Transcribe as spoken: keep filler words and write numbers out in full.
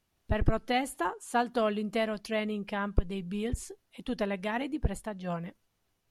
Per protesta, saltò l'intero training camp dei Bills e tutte le gare di pre-stagione.